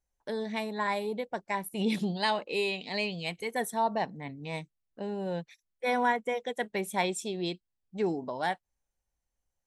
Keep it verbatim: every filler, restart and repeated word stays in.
เออไฮไลท์ด้วยปากกาสีของเราเองอะไรอย่างเงี้ยเจ๊จะชอบแบบนั้นไงเออเจ๊ว่าเจ๊ก็จะไปใช้ชีวิตอยู่แบบว่า